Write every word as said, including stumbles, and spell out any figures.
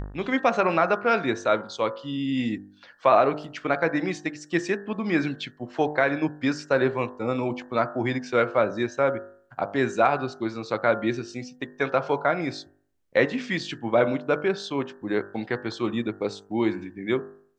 Nunca me passaram nada pra ler, sabe? Só que falaram que, tipo, na academia você tem que esquecer tudo mesmo. Tipo, focar ali no peso que você tá levantando ou, tipo, na corrida que você vai fazer, sabe? Apesar das coisas na sua cabeça, assim, você tem que tentar focar nisso. É difícil, tipo, vai muito da pessoa, tipo, como que a pessoa lida com as coisas, entendeu?